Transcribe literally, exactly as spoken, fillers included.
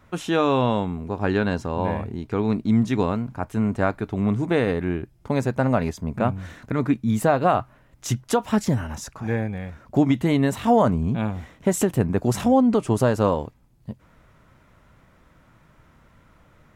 시험과 관련해서 네. 이 결국은 임직원 같은 대학교 동문 후배를 통해서 했다는 거 아니겠습니까? 음. 그러면 그 이사가 직접 하진 않았을 거예요. 네네. 그 밑에 있는 사원이 음. 했을 텐데 그 사원도 조사해서